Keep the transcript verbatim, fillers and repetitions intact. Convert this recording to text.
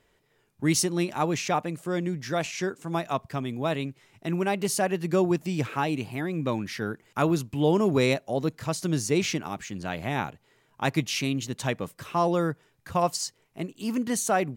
Recently, I was shopping for a new dress shirt for my upcoming wedding, and when I decided to go with the Hyde herringbone shirt, I was blown away at all the customization options I had. I could change the type of collar, cuffs, and even decide